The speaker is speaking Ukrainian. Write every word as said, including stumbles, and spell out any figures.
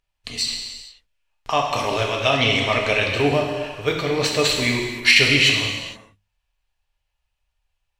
А королева Данії Маргарет друга використала свою щорічну